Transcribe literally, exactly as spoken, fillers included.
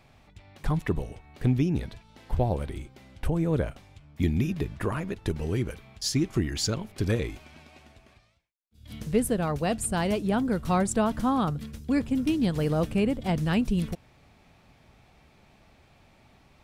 Comfortable, convenient, quality. Toyota. You need to drive it to believe it. See it for yourself today. Visit our website at younger cars dot com. We're conveniently located at nineteen